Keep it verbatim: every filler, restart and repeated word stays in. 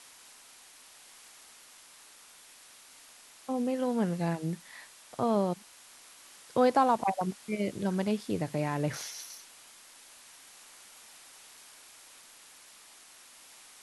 เออไม่รู้เหมือนกันเออโอ๊ยตอนเราไปเราไม่ได้เราไม่ได้ขี่จักรยานเลย